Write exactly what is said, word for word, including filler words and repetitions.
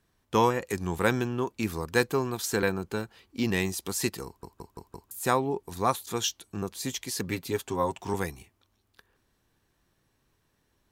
Той е едновременно и владетел на Вселената и неин спасител, цяло властващ над всички събития в това откровение.